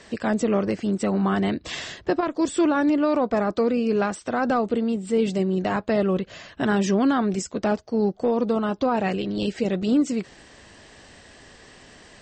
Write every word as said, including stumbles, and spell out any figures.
traficanților de ființe umane. Pe parcursul anilor, operatorii la stradă au primit zeci de mii de apeluri. În ajun am discutat cu coordonatoarea liniei Fierbinți,